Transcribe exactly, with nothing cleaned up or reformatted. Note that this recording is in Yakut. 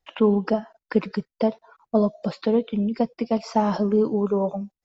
тутулга, кыргыттар олоппостору түннүк аттыгар сааһылыы ууруоҕуҥ